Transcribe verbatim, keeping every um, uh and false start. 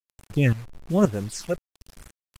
Again, one of them slipped